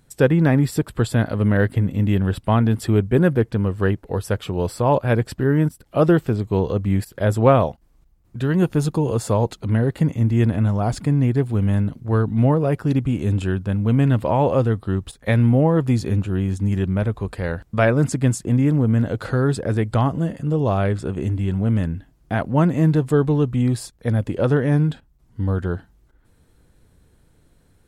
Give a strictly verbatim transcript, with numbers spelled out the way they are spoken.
Study ninety-six percent of American Indian respondents who had been a victim of rape or sexual assault had experienced other physical abuse as well. During a physical assault, American Indian and Alaskan Native women were more likely to be injured than women of all other groups, and more of these injuries needed medical care. Violence against Indian women occurs as a gauntlet in the lives of Indian women. At one end of verbal abuse, and at the other end, murder.